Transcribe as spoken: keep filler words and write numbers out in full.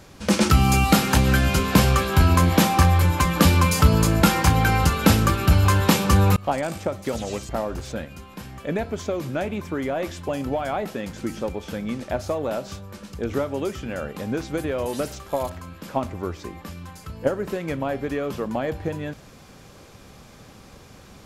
Hi, I'm Chuck Gilman with Power to Sing. In episode ninety-three, I explained why I think speech level singing, S L S, is revolutionary. In this video, let's talk controversy. Everything in my videos are my opinion.